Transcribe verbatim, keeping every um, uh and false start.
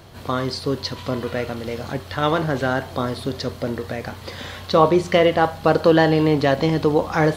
पाँच सौ छप्पन रुपये का मिलेगा, अट्ठावन हज़ार पाँच सौ छप्पन रुपये का। चौबीस कैरेट आप पर तोला लेने जाते हैं तो वो